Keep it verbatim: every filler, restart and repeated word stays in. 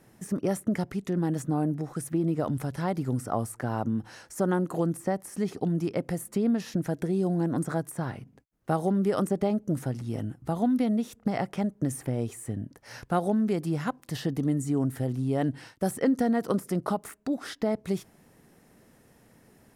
Es im ersten Kapitel meines neuen Buches weniger um Verteidigungsausgaben, sondern grundsätzlich um die epistemischen Verdrehungen unserer Zeit. Warum wir unser Denken verlieren, warum wir nicht mehr erkenntnisfähig sind, warum wir die haptische Dimension verlieren, das Internet uns den Kopf buchstäblich